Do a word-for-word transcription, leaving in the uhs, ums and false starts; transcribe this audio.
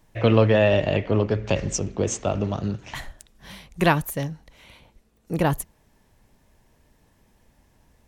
È quello che, è quello che penso di questa domanda. Grazie, grazie.